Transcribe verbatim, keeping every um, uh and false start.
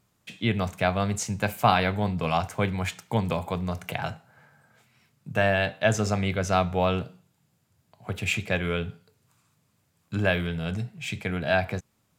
írnod kell valamit, szinte fáj a gondolat, hogy most gondolkodnod kell. De ez az, ami igazából, hogyha sikerül leülnöd, sikerül elkezdeni